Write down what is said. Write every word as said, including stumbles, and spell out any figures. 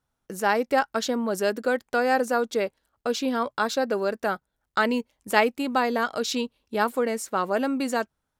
जायत्या अशे मजतगट तयार जावचे अशी हांव आशा दवरतां आनी जायतीं बायलां अशीं ह्या फुडें स्वावलंबी जात